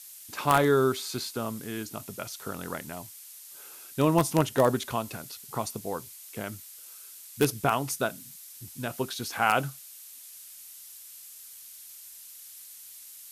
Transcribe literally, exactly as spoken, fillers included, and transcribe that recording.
entire system is not the best currently right now. No one wants too much garbage content across the board, okay? This bounce that Netflix just had,